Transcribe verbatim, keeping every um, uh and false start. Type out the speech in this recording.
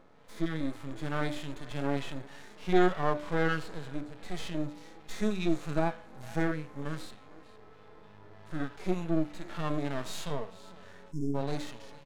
fear you from generation to generation. Hear our prayers as we petition to you for that very mercy, for your kingdom to come in our souls, in relationship.